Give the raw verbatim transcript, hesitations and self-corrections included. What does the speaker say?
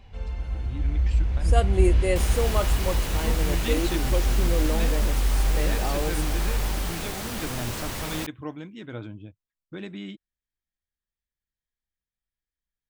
Suddenly there's so much more time in a day because he no longer has to spend hours. Yani saklama yeri problem diye biraz önce. Böyle bir